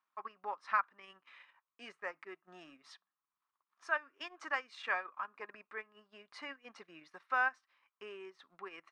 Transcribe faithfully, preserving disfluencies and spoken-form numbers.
Are we what's happening? Is there good news? So in today's show, I'm going to be bringing you two interviews. The first is with